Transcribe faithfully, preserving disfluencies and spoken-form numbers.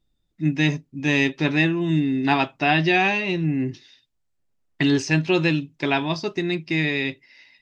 de, de perder una batalla en, en el centro del calabozo, tienen que